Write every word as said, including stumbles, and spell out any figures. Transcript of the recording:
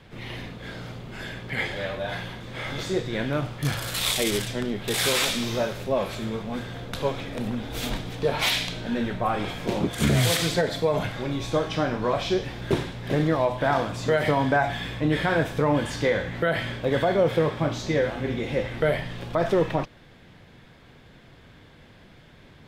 Nail that. You see at the end though? Yeah. How you would turn your kicks over and you let it flow. So you would one hook and then yeah. And then your body's flowing. Once it starts flowing. When you start trying to rush it, then you're off balance. You're right. Throwing back and you're kind of throwing scared. Right. Like if I go to throw a punch scared, I'm gonna get hit. Right. If I throw a punch